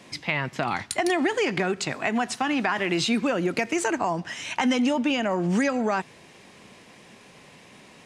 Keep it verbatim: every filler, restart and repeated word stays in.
these pants are. And they're really a go-to. And what's funny about it is you will, you'll get these at home, and then you'll be in a real rush